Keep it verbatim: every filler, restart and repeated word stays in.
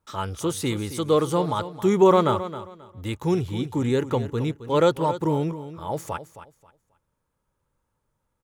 हांचो सेवेचो दर्जो मात्तूय बरो ना, देखून ही कुरियर कंपनी परत वापरूंक हांव फाट.